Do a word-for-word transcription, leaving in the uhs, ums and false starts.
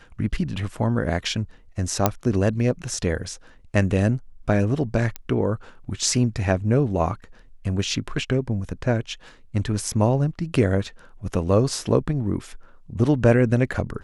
repeated her former action, and softly led me up the stairs, and then, by a little back door which seemed to have no lock, and which she pushed open with a touch, into a small empty garret with a low sloping roof, little better than a cupboard.